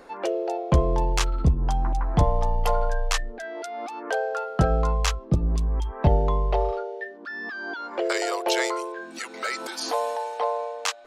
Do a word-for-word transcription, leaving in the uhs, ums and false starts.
Hey yo, Jamie, you made this?